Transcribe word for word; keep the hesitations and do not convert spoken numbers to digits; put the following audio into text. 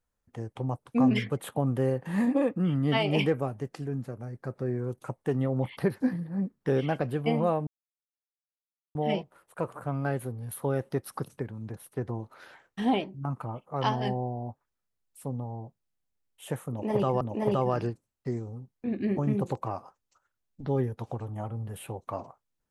で、トマトうん。缶ぶち込んで、煮、煮はい。ればできるんじゃないかという勝手に思ってる。で、なんか自分え、ははい。もう深く考えずにそうやって作ってるんですけど、はい。なんか、ああ、のーその、シェフのこ何が、だわのこ何が、だわりっていううんうんポイントうん。とか、どういうところにあるんでしょうか。